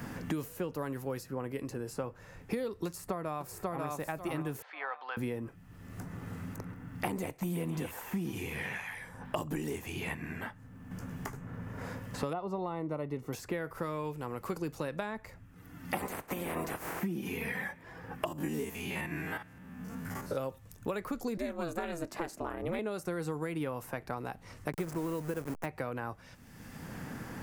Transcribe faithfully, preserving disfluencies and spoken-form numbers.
do a filter on your voice if you want to get into this. So here, let's start off. Start off say, at the end of Fear Oblivion. And at the end of Fear Oblivion. So that was a line that I did for Scarecrow. Now I'm going to quickly play it back. And at the end of Fear Oblivion. So what I quickly did was that is a test line. You may notice there is a radio effect on that. That gives a little bit of an echo now.